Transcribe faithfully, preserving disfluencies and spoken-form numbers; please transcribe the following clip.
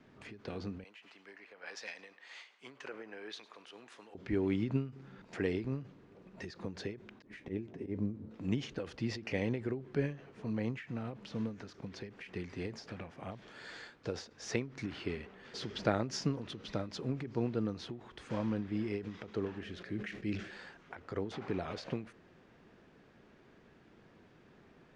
viertausend Menschen, die möglicherweise einen intravenösen Konsum von Opioiden pflegen. Das Konzept stellt eben nicht auf diese kleine Gruppe von Menschen ab, sondern das Konzept stellt jetzt darauf ab, dass sämtliche Substanzen und substanzungebundenen Suchtformen wie eben pathologisches Glücksspiel eine große Belastung